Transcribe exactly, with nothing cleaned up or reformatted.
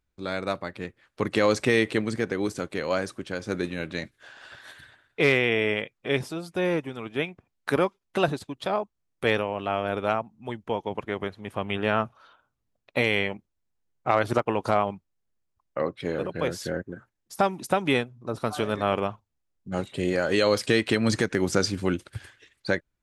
La verdad, ¿para qué? Porque a vos, ¿qué, qué música te gusta o qué? ¿O has escuchado esas de Junior Jane? Eh, esos de Junior Jane, creo que las he escuchado, pero la verdad muy poco, porque pues mi familia eh, a veces la colocaban, Ok, pero ok, ok, pues ok. están, están bien las canciones, la verdad. Ok, ya. ¿Y a vos qué, qué música te gusta así full? O sea,